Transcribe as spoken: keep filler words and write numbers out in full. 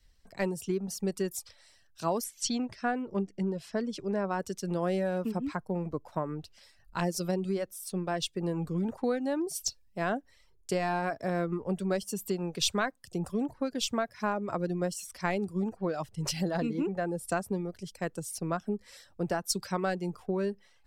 eines Lebensmittels rausziehen kann und in eine völlig unerwartete neue mhm. Verpackung bekommt. Also wenn du jetzt zum Beispiel einen Grünkohl nimmst, ja, der ähm, und du möchtest den Geschmack, den Grünkohlgeschmack haben, aber du möchtest keinen Grünkohl auf den Teller mhm. legen, dann ist das eine Möglichkeit, das zu machen. Und dazu kann man den Kohl